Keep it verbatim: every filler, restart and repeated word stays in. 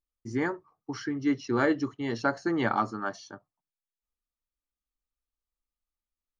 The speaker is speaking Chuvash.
Вӗсем хушшинче чылай чухне ҫаксене асӑнаҫҫӗ.